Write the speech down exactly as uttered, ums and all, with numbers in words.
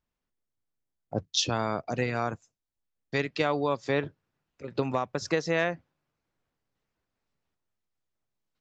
अच्छा। अरे यार, फिर क्या हुआ फिर फिर तुम वापस कैसे आए?